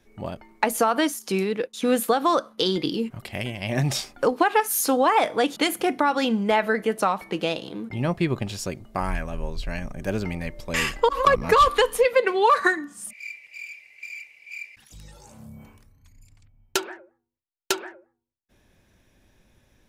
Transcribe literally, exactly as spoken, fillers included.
What? I saw this dude. He was level eighty. Okay, and? What a sweat. Like, this kid probably never gets off the game. You know people can just, like, buy levels, right? Like, that doesn't mean they played. Oh my god, that's even worse.